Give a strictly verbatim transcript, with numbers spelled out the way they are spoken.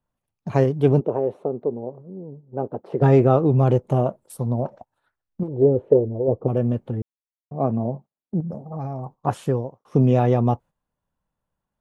はい、自分と林さんとのうんなんか違いが生まれた、その人生の分かれ目という、あの、あ足を踏み誤っ